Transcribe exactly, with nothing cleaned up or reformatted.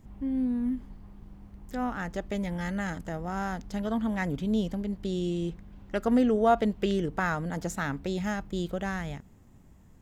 อืมก็อาจจะเป็นอย่างนั้นน่ะแต่ว่าฉันก็ต้องทำงานอยู่ที่นี่ต้องเป็นปีแล้วก็ไม่รู้ว่าเป็นปีหรือเปล่ามันอาจจะสามปีห้าปีก็ได้อ่ะ